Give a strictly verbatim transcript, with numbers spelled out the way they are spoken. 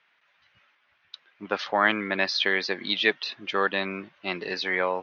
The foreign ministers of Egypt, Jordan, and Israel